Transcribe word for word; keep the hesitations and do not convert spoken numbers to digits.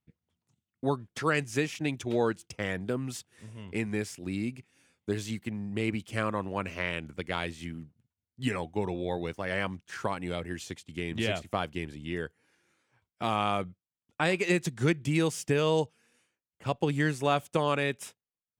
we're transitioning towards tandems mm-hmm. in this league. There's you can maybe count on one hand the guys you you know go to war with. Like I am trotting you out here sixty games, yeah. sixty-five games a year. Uh, I think it's a good deal still. Couple years left on it.